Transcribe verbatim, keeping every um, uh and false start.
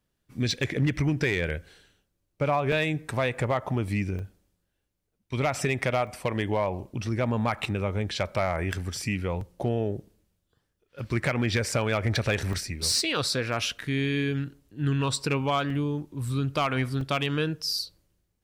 Mas a, a minha pergunta era, para alguém que vai acabar com uma vida, poderá ser encarado de forma igual o desligar uma máquina de alguém que já está irreversível com aplicar uma injeção em alguém que já está irreversível? Sim, ou seja, acho que no nosso trabalho, voluntário ou involuntariamente,